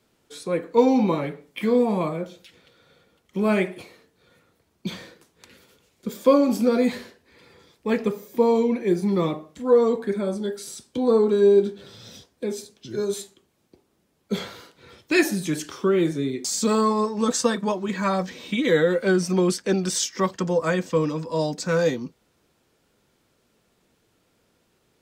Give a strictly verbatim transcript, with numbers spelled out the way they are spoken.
It's like, oh my god. Like, the phone's not even, like the phone is not broke, it hasn't exploded. It's just, this is just crazy. So, looks like what we have here is the most indestructible iPhone of all time.